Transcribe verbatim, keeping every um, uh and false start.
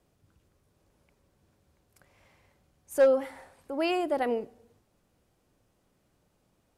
So the way that I'm